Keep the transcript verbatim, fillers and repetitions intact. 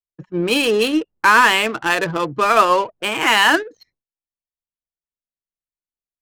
With me, I'm Idaho Beau, and